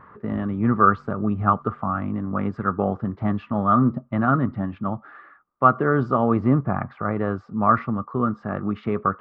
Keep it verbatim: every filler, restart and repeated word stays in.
in a universe that we help define in ways that are both intentional and, and unintentional. But there's always impacts, right? As Marshall McLuhan said, we shape our